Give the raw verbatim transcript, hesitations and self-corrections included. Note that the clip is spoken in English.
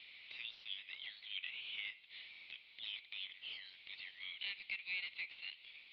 tells someone that you're going to hit the block bottom bar with your motor. I have a good way to fix it.